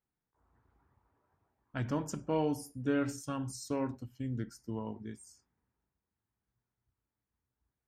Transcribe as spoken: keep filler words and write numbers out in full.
I don't suppose there's some sort of index to all this?